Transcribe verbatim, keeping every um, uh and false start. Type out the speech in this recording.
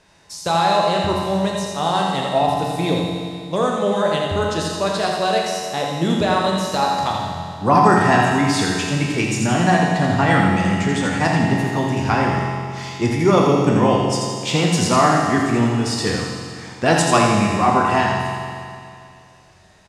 Style and performance on and off the field. Learn more and purchase Clutch Athletics at new balance dot com. Robert Half research indicates nine out of ten hiring managers are having difficulty hiring. If you have open roles, chances are you're feeling this too. That's why you need Robert Half.